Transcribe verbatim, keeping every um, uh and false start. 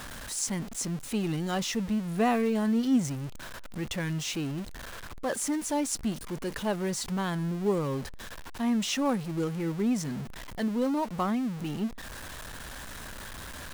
sense and feeling I should be very uneasy," returned she, "but since I speak with the cleverest man in the world, I am sure he will hear reason, and will not bind me."